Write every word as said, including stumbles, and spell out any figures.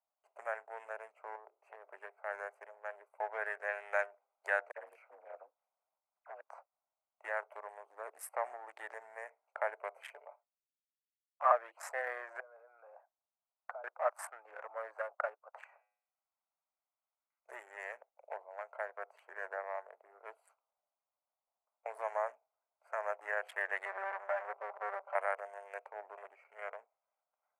İhtimal bunların çoğu şey yapacak. Hala senin bence favorilerinden geldiğini düşünüyorum. Evet. Diğer turumuzda İstanbullu Gelinli Kalp Atışı mı? Abi ikisini de izlemedim de kalp atsın diyorum, o yüzden Kalp Atışı. İyi, o zaman Kalp Atışı ile devam ediyoruz. O zaman sana diğer şeyle geliyorum. Ben de burada da kararının net olduğunu düşünüyorum.